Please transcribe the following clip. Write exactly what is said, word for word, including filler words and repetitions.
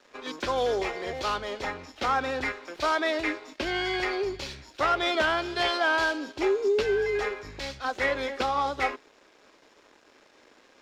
He told me famine, famine, famine, mm, famine on the land. Mm. I said because of